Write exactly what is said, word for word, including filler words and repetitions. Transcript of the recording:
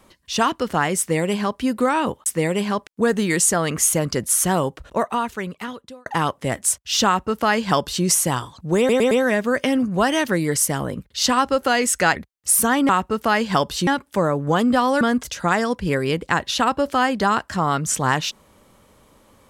Shopify's there to help you grow. It's there to help whether you're selling scented soap or offering outdoor outfits. Shopify helps you sell where, wherever and whatever you're selling. Shopify's got Sign Shopify helps you up for a one dollar a month trial period at shopify.com slash